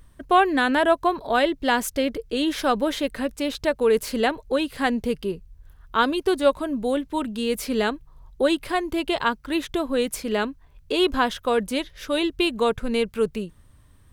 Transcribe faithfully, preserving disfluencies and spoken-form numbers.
তারপর নানারকম অয়েল প্লাস্টেড এইসবও শেখার চেষ্টা করেছিলাম ওইখান থেকে। আমি তো যখন বোলপুর গিয়েছিলাম, ওইখান থেকে আকৃষ্ট হয়েছিলাম এই ভাস্কর্যের শৈল্পিক গঠনের প্রতি।